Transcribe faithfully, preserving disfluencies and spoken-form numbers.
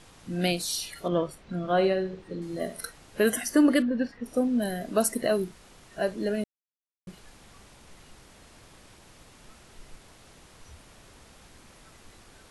ماشي خلاص نغير في ال كده. تحسهم بجد دول تحسهم باسكت قوي. لبني